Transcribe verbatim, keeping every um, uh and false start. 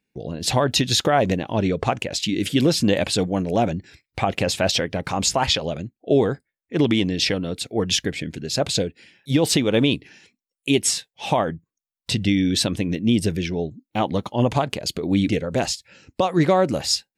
Well, and it's hard to describe in an audio podcast. You, if you listen to episode one eleven, podcastfasttrack.com slash 11, or it'll be in the show notes or description for this episode, you'll see what I mean. It's hard to do something that needs a visual outlook on a podcast, but we did our best. But regardless,